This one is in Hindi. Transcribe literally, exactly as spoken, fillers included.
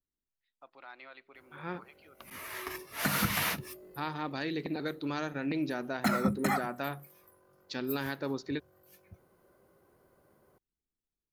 अब पुरानी वाली पूरी हाँ लोहे की होती है। हाँ हाँ भाई, लेकिन अगर तुम्हारा रनिंग ज्यादा है, अगर तुम्हें ज्यादा चलना है, तब उसके लिए